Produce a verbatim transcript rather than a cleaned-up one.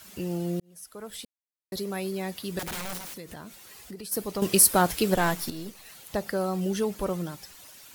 skoro všichni, kteří mají nějaký background ze světa, když se potom i zpátky vrátí, tak můžou porovnat.